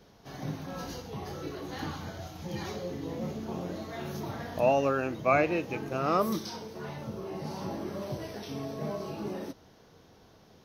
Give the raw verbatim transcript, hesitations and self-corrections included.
All are invited to come.